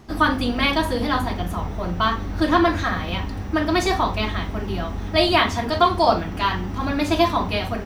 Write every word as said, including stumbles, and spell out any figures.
ความจริงแม่ก็ซื้อให้เราใส่กันสองคนป่ะคือถ้ามันหายอ่ะมันก็ไม่ใช่ของแกหายคนเดียวและอีกอย่างฉันก็ต้องโกรธเหมือนกันเพราะมันไม่ใช่แค่ของแกคน